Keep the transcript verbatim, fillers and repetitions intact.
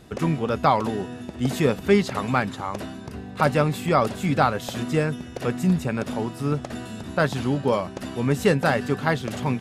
中国的道路的确非常漫长，它将需要巨大的时间和金钱的投资。但是如果我们现在就开始创